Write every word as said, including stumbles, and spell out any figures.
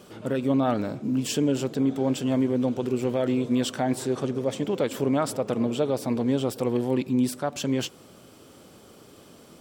regionalne. Liczymy, że tymi połączeniami będą podróżowali mieszkańcy choćby właśnie tutaj, Czwórmiasta, Tarnobrzega, Sandomierza, Stalowej Woli i Niska, przemieszczeni